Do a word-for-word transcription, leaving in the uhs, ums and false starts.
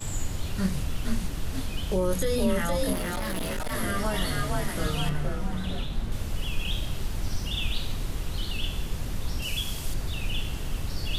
我最近还 OK， 他会很